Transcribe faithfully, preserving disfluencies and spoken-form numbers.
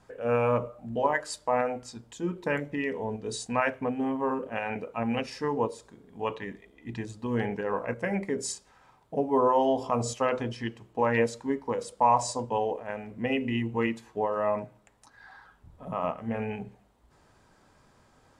Uh, black spent two tempi on this knight maneuver, and I'm not sure what's what it, it is doing there. I think it's overall Han's strategy to play as quickly as possible and maybe wait for um, uh, I mean